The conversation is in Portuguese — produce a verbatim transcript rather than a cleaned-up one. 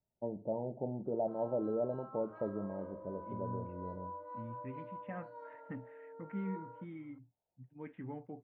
Então, como pela nova lei, ela não pode fazer mais aquela cidadania, né? Isso, a gente tinha o que, o que desmotivou um pouco